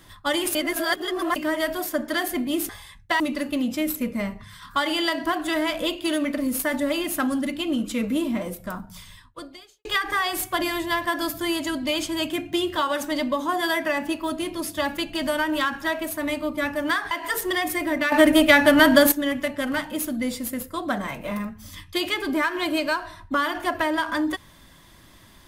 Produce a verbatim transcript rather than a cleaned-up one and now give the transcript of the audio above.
और ये सीधे सदर देखा जाए तो सत्रह से बीस मीटर के नीचे स्थित है और ये लगभग जो है एक किलोमीटर हिस्सा जो है ये समुद्र के नीचे भी है। इसका उद्देश्य क्या था इस परियोजना का दोस्तों? ये जो उद्देश्य देखिए, पीक आवर्स में जब बहुत ज्यादा ट्रैफिक होती है तो उस ट्रैफिक के दौरान यात्रा के समय को क्या करना, पचास मिनट से घटा करके क्या करना, दस मिनट तक करना। इस उद्देश्य से इसको बनाया गया है। ठीक है, तो ध्यान रखिएगा, भारत का पहला अंतर